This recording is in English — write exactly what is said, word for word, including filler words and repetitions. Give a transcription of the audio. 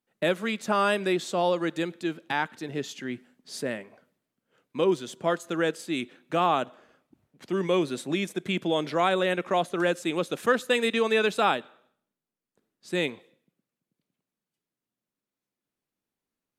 Every time they saw a redemptive act in history, sang. Moses parts the Red Sea. God, through Moses, leads the people on dry land across the Red Sea. And what's the first thing they do on the other side? Sing.